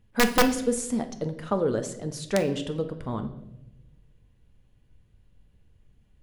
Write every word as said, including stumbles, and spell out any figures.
Her face was set and colorless and strange to look upon.